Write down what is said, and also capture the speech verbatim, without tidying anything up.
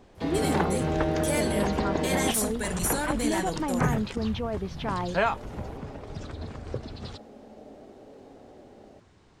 Evidente, Keller era el supervisor de la doctora. Yeah.